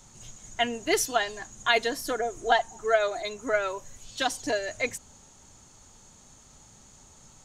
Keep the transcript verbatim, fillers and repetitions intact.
And this one, I just sort of let grow and grow just to